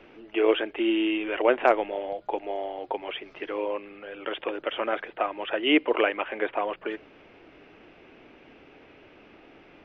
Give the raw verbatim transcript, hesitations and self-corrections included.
yo sentí vergüenza como, como, como sintieron el resto de personas que estábamos allí por la imagen que estábamos proyectando.